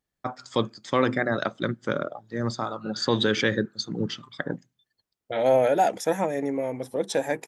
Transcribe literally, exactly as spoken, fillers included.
بتتفرج تتفرج يعني على افلام في اللي هي مثلا على منصات زي شاهد مثلا، واتش الحاجات دي؟ آه لأ بصراحة يعني ما ما اتفرّجتش على حاجات